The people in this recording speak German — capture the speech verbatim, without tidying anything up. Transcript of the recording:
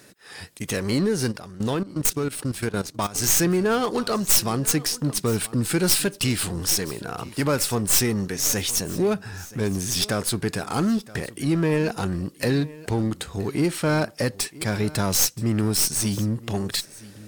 Die Termine sind am neunten zwölften für das Basisseminar und am zwanzigsten zwölften für das Vertiefungsseminar. Jeweils von zehn bis sechzehn Uhr. Melden Sie sich dazu bitte an per E-Mail an l punkt hoefer at caritas Bindestrich siegen punkt de.